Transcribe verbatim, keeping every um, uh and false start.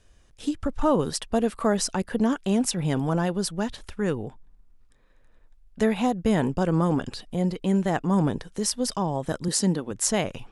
He proposed, but of course I could not answer him when I was wet through. There had been but a moment, and in that moment this was all that Lucinda would say.